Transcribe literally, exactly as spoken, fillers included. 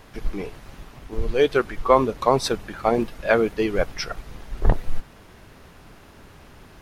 with me will later become the concept behind Everyday Rapture.